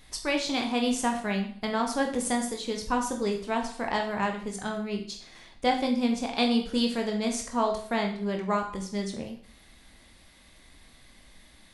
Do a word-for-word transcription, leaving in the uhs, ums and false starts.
Desperation at Hetty's suffering, and also at the sense that she was possibly thrust forever out of his own reach, deafened him to any plea for the miscalled friend who had wrought this misery.